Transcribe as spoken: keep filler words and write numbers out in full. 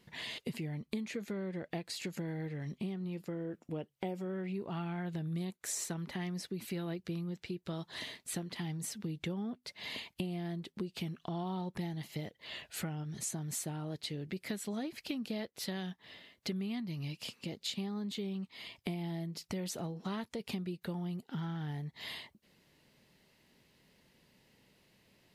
If you're an introvert or extrovert or an ambivert, whatever you are, the mix, sometimes we feel like being with people, sometimes we don't, and we can all benefit from some solitude because life can get uh, demanding, it can get challenging, and there's a lot that can be going on